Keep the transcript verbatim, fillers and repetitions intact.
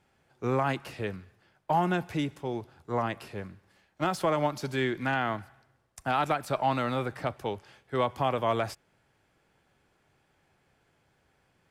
like him. Honor people like him. And that's what I want to do now. Uh, I'd like to honor another couple who are part of our lesson.